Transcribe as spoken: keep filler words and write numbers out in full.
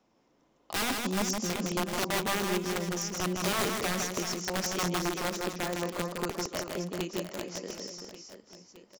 All these might be probable reasons, and oil and gas is forced individuals to buy local goods at inflated prices.